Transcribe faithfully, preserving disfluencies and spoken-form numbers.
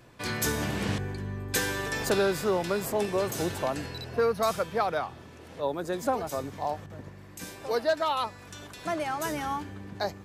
这个是我们松格湖船，这个船很漂亮。我们先上船。好，我先上啊。慢点哦，慢点哦。哎。